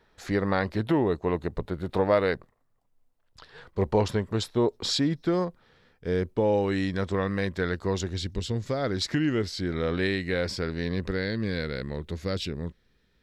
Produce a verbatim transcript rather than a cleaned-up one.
firma anche tu, è quello che potete trovare proposto in questo sito. E poi naturalmente le cose che si possono fare: iscriversi alla Lega Salvini Premier, è molto facile, molto